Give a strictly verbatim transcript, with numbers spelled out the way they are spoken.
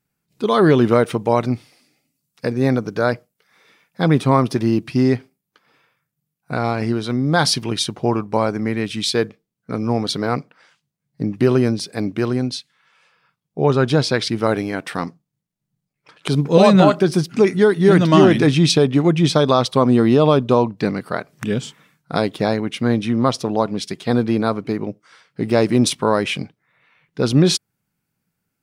Did I really vote for Biden at the end of the day? How many times did he appear? Uh, he was massively supported by the media, as you said, an enormous amount, in billions and billions. Or was I just actually voting out Trump? Because well, you're, you're, you're as you said, you, what did you say last time? You're a yellow dog Democrat. Yes. Okay, which means you must have liked Mister Kennedy and other people who gave inspiration. Does Mister